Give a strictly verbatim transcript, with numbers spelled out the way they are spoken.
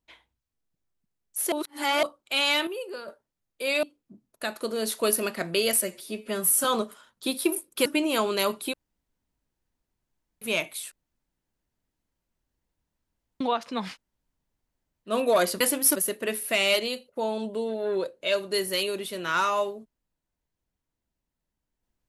Seu réu é, amiga. Eu catucando as coisas na minha cabeça aqui, pensando, que que, que opinião, né? O que live action? Não gosto, não. Não gosta. Você prefere quando é o desenho original?